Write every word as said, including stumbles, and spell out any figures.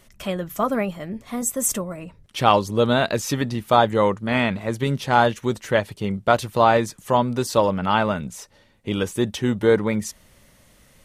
Caleb Fotheringham has the story. Charles Limmer, a seventy-five-year-old man, has been charged with trafficking butterflies from the Solomon Islands. He listed two birdwing